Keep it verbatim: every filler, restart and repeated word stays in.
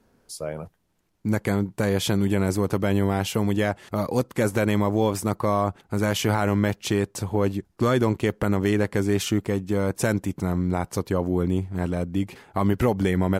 szájnak. Nekem teljesen ugyanez volt a benyomásom, ugye ott kezdeném a Wolvesnak a, az első három meccsét, hogy tulajdonképpen a védekezésük egy centit nem látszott javulni el eddig, ami probléma, mert